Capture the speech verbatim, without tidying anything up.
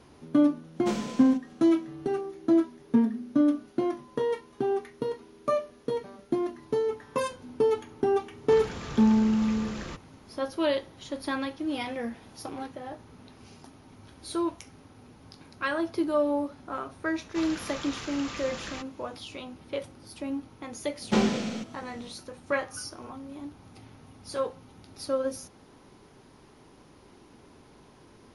So that's what it should sound like in the end, or something like that. So I like to go uh, first string, second string, third string, fourth string, fifth string, and sixth string, and then just the frets along the end. So, so this.